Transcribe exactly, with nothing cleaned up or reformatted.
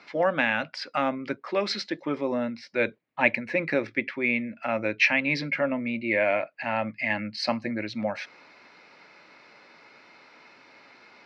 format, um, the closest equivalent that I can think of between uh, the Chinese internal media um, and something that is more